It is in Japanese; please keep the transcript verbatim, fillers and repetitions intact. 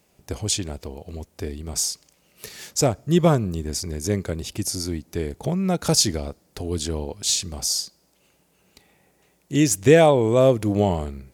てほしいなと思っています。さあにばんにですね、前回に引き続いてこんな歌詞が登場します。Is there a loved one